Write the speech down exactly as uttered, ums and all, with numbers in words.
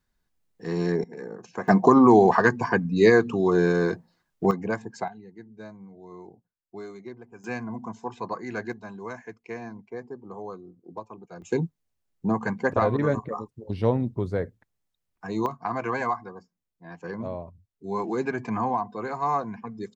آه، فكان كله حاجات تحديات و... وجرافيكس عاليه جدا و... ويجيب لك ازاي ان ممكن فرصه ضئيله جدا لواحد كان كاتب، اللي هو البطل بتاع الفيلم، انه كان كاتب. تقريبا كان اسمه جون كوزاك. ايوه، عمل روايه واحده بس، يعني فاهمني. اه. و- وقدرت ان هو عن طريقها ان حد